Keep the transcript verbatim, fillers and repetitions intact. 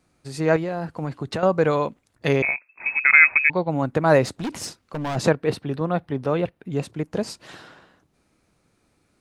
No sé si habías como escuchado, pero eh, un poco como en tema de splits, como hacer Split uno, Split dos y y Split tres.